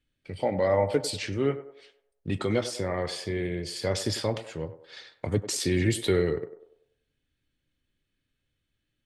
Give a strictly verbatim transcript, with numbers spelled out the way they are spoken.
Je comprends. Bah, en fait, si tu veux, l'e-commerce, c'est un- c'est, c'est assez simple, tu vois. En fait, c'est juste, euh,